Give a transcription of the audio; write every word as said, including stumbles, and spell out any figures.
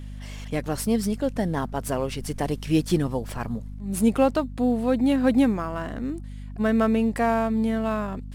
Jak vlastně vznikl ten nápad založit si tady květinovou farmu? Vzniklo to původně hodně malém. Moje maminka měla